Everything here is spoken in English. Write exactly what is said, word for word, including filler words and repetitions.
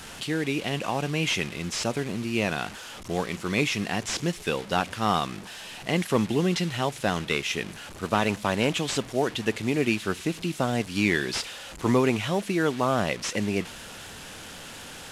security and automation in southern Indiana. More information at smithville dot com. And from Bloomington Health Foundation, providing financial support to the community for fifty-five years, promoting healthier lives and the